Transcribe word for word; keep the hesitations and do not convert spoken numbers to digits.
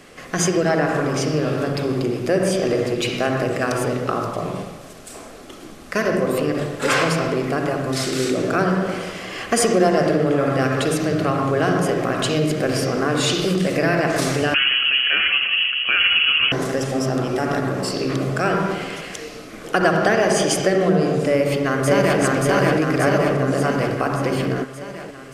Asigurarea conexiunilor pentru utilități, electricitate, gaze, apă, care vor fi responsabilitatea Consiliului Local, asigurarea drumurilor de acces pentru ambulanțe, pacienți, personal și integrarea în plan, responsabilitatea Consiliului Local, adaptarea sistemului de finanțare, finanțarea, crearea de remunerare de finanțare,